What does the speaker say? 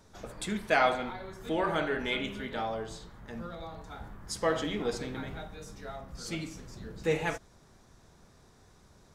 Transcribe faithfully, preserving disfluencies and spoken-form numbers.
of two thousand four hundred eighty-three dollars. And for a long time. Sparks, are you listening to me? I had this job for See, like six years. They have